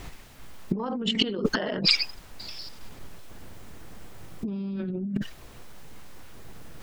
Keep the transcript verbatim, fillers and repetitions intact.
बहुत मुश्किल होता है। हम्म।